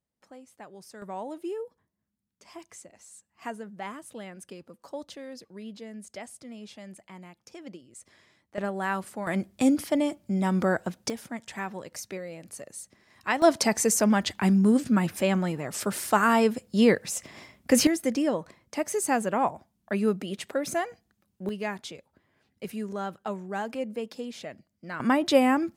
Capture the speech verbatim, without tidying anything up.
place that will serve all of you? Texas has a vast landscape of cultures, regions, destinations, and activities that allow for an infinite number of different travel experiences. I love Texas so much, I moved my family there for five years. Because here's the deal, Texas has it all. Are you a beach person? We got you. If you love a rugged vacation, not my jam,